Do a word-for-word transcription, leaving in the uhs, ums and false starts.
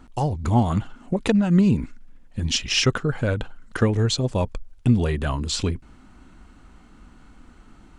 All gone? What can that mean? And she shook her head, curled herself up, and lay down to sleep.